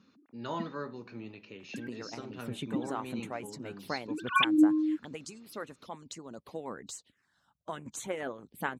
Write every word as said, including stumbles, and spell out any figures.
Non-verbal communication is sometimes so she goes more off and tries to make friends with Sansa, and they do sort of come to an accord until Sansa